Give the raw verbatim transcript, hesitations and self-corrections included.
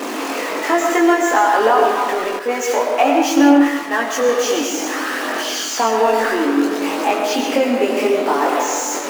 Customers are allowed to request for additional nacho cheese, sour cream, and chicken bacon bites.